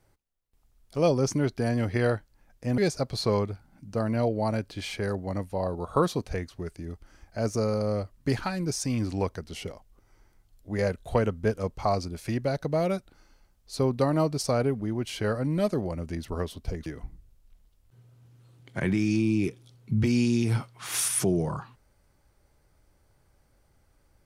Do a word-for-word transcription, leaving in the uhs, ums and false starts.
Hello listeners, Daniel here. In a previous episode, Darnell wanted to share one of our rehearsal takes with you as a behind the scenes look at the show. We had quite a bit of positive feedback about it, so Darnell decided we would share another one of these rehearsal takes with you. Ready, B four.